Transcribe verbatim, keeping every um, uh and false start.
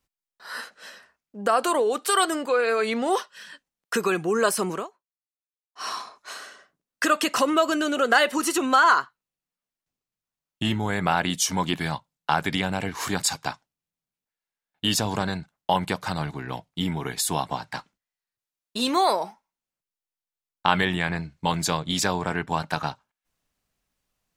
나더러 어쩌라는 거예요, 이모? 그걸 몰라서 물어? 그렇게 겁먹은 눈으로 날 보지 좀 마! 이모의 말이 주먹이 되어 아드리아나를 후려쳤다. 이자우라는 엄격한 얼굴로 이모를 쏘아보았다. 이모! 아멜리아는 먼저 이자우라를 보았다가